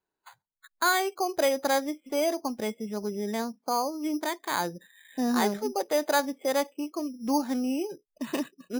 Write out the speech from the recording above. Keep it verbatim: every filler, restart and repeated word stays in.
Aí comprei o travesseiro, comprei esse jogo de lençol e vim pra casa. Uhum. Aí fui, botei o travesseiro aqui, dormi,